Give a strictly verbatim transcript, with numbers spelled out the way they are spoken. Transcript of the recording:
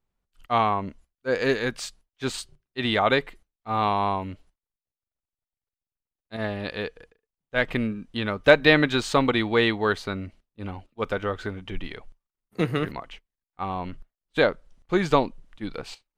Um, it, it's just idiotic. Um, and it, that can, you know, that damages somebody way worse than, you know, what that drug's going to do to you, mm-hmm. pretty much. Um, so yeah, please don't do this.